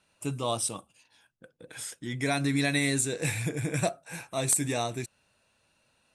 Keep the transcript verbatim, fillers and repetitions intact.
Dosso, il grande milanese, hai studiato.